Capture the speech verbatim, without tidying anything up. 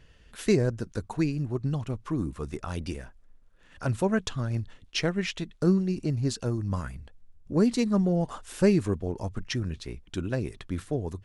feared that the Queen would not approve of the idea, and for a time cherished it only in his own mind, waiting a more favourable opportunity to lay it before the